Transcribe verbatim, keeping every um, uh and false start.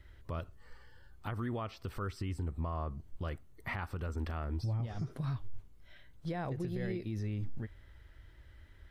But I've rewatched the first season of Mob like half a dozen times. Wow. Yeah. Wow. Yeah. It's we, a very easy... Re-